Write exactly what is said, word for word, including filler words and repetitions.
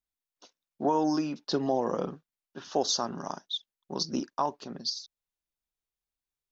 "We'll leave tomorrow, before sunrise," was the alchemist's